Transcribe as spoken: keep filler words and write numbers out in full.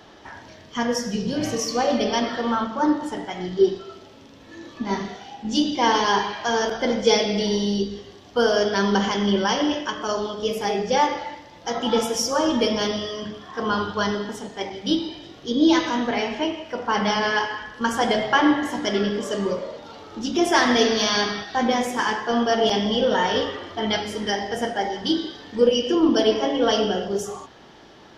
harus jujur sesuai dengan kemampuan peserta didik. Nah, jika e, terjadi penambahan nilai atau mungkin saja e, tidak sesuai dengan kemampuan peserta didik, ini akan berefek kepada masa depan peserta didik tersebut. Jika seandainya pada saat pemberian nilai terhadap peserta didik, guru itu memberikan nilai bagus,